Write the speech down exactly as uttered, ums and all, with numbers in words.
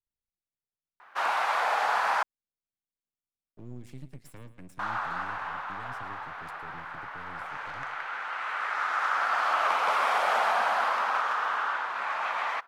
Uy, fíjate que estaba pensando en comidas rápidas, algo que pues por la gente pueda disfrutar.